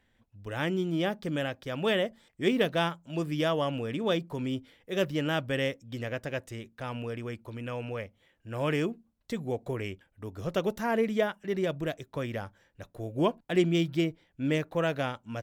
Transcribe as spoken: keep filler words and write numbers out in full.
Mbura nyinyi ya kimera kia mwere yoiraga muthia wa mweri wa ikumi igathie na mbere nginya gatagati ka mweri wa ikumi na umwe. No riu tiguo kuri, ndungihota gutariria riria mbura ikoira, na koguo arimi aingi mekoraga